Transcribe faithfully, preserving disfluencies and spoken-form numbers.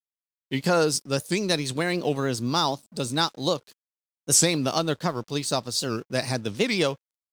because the thing that he's wearing over his mouth does not look the same. The undercover police officer that had the video